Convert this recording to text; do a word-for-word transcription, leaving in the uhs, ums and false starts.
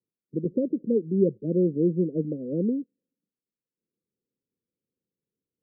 But the Celtics might be a better version of Miami.